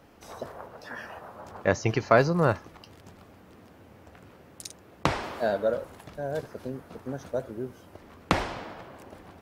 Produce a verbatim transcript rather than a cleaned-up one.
É assim que faz ou não é? É, agora... Caraca, só tem, só tem mais quatro vivos.